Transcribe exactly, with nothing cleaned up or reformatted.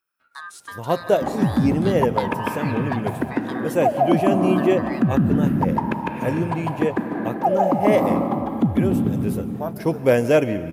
Hatta ilk yirmi elementin sen bunu biliyorsun. Mesela hidrojen deyince aklına H, helyum deyince aklına He. Biliyor musun enteresan? Mantıklı. Çok benzer birbirine.